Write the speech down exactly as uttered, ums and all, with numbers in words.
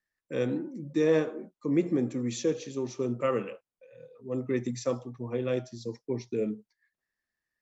um, their commitment to research is also unparalleled. Uh, one great example to highlight is, of course, the